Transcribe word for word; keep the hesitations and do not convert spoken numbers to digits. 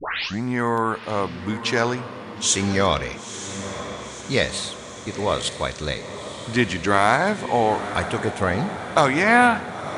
Signor uh, Buccelli? Signore. Yes, it was quite late. Did you drive, or...? I took a train. Oh, yeah?